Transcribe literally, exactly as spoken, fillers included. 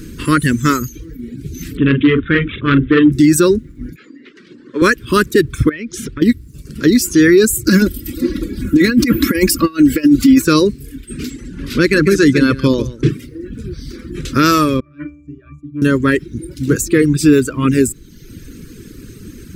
Hot em, huh? Gonna do pranks on Vin Diesel? What? Haunted pranks? Are you are you serious? You're gonna do pranks on Vin Diesel? What kind of pranks are you gonna pull? Oh, you know, write scary messages on his